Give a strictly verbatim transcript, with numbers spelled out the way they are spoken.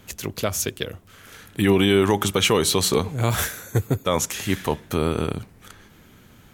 elektroklassiker. Det gjorde ju Rockers by Choice också. Ja. Dansk hiphop.